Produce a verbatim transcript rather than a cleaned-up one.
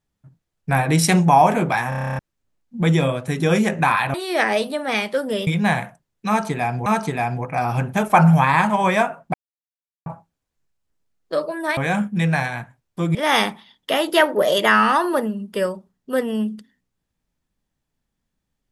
là đi xem bói rồi bạn. Bây giờ thế giới hiện đại nó Như vậy nhưng mà tôi nghĩ nghĩ là nó chỉ là một nó chỉ là một ờ, hình thức văn hóa thôi á, tôi cũng thấy rồi á, nên là tôi nghĩ là cái giao quẹ đó mình kiểu mình